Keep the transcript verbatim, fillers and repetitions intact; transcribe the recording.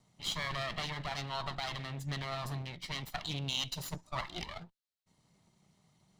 sure that, that you're getting all the vitamins, minerals, and nutrients that you need to support you.